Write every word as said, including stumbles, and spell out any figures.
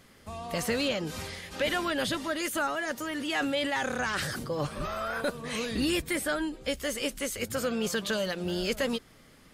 Te hace bien. Pero bueno, yo por eso ahora todo el día me la rasco. Y este son, este es, este es, estos son mis ocho de la mi, esta es mi